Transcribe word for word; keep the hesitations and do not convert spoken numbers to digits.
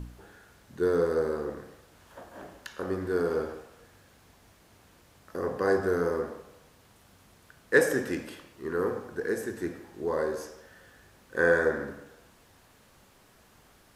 the, I mean the, uh, by the aesthetic, you know, the aesthetic wise, and